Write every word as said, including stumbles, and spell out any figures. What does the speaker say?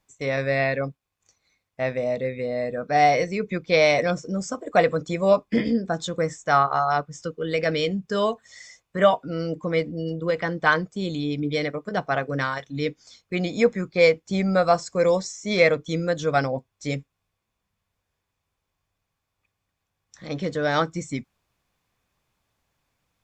Sì, è vero, è vero, è vero. Beh, io più che, non, so non so per quale motivo faccio questa- questo collegamento, però mh, come mh, due cantanti li- mi viene proprio da paragonarli. Quindi io più che team Vasco Rossi ero team Giovanotti. Anche Giovanotti sì.